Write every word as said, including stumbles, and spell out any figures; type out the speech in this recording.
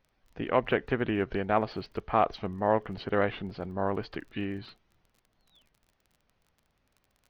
The objectivity of the analysis departs from moral considerations and moralistic views.